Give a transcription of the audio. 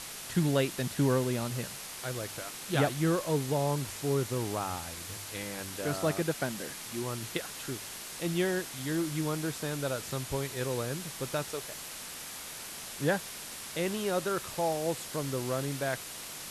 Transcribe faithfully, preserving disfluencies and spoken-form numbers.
too late than too early on him. I like that. Yeah, yep. You're along for the ride, and just uh, like a defender. You un- yeah, true. And you're you you understand that at some point it'll end, but that's okay. Yeah. Any other calls from the running back